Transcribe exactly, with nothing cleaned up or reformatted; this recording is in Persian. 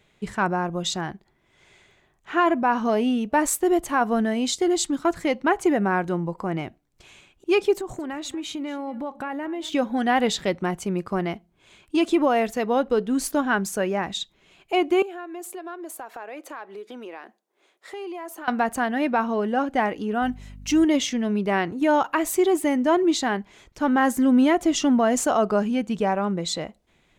خبر باشن. هر بهایی بسته به تواناییش دلش میخواد خدمتی به مردم بکنه. یکی تو خونش میشینه و با قلمش یا هنرش خدمتی میکنه. یکی با ارتباط با دوست و همسایش. عده‌ای هم مثل من به سفرهای تبلیغی میرن. خیلی از هموطنای بهاءالله در ایران جونشونو میدن یا اسیر زندان میشن تا مظلومیتشون باعث آگاهی دیگران بشه.